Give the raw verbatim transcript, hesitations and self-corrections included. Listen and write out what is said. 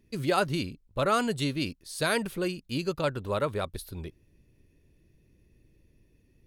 ఈ వ్యాధి పరాన్నజీవి శాండ్ ఫ్లై ఈగ కాటు ద్వారా వ్యాపిస్తుంది.